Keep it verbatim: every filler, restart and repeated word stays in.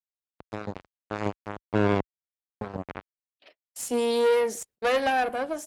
Sí, es, pues, la verdad es